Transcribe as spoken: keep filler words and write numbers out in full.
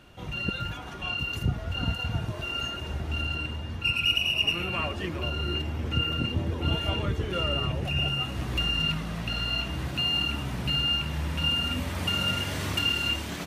你们怎么好近哦？我刚回去了啦。